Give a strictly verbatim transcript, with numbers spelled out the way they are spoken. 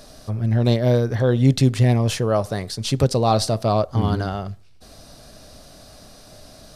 Um, and her name, uh, her YouTube channel is Sherelle Thinks, and she puts a lot of stuff out mm-hmm. on uh,